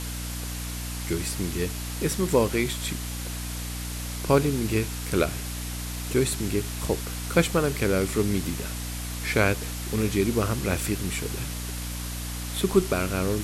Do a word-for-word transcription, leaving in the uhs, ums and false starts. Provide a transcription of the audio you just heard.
جویس میگه اسم واقعیش چی؟ پالین میگه کلایو. جویس میگه خب کاش منم کلایو رو میدیدم، شاید اون و جری با هم رفیق میشدن. سکوت برقرار